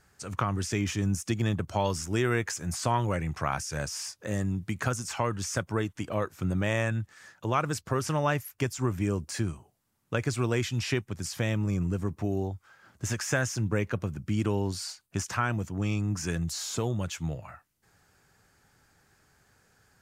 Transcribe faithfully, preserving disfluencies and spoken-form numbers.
of conversations digging into Paul's lyrics and songwriting process. And because it's hard to separate the art from the man, a lot of his personal life gets revealed too. Like his relationship with his family in Liverpool, the success and breakup of the Beatles, his time with Wings, and so much more.